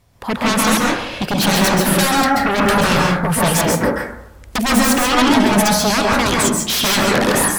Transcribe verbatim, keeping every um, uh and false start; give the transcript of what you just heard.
Podcasting, you can share it with a friend, or Facebook. If there's a story you want us to share, please share it with us.